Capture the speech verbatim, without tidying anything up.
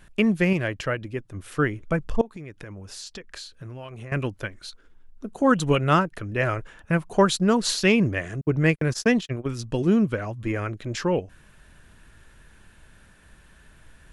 In vain I tried to get them free by poking at them with sticks and long-handled things. The cords would not come down, and of course no sane man would make an ascension with his balloon valve beyond control.